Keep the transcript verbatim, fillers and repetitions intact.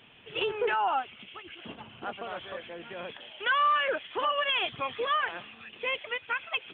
He's not! No! Hold it! Look! Jacob, it's not like